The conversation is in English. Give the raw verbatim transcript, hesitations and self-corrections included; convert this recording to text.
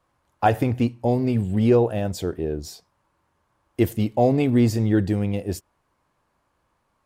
I think the only real answer is, if the only reason you're doing it is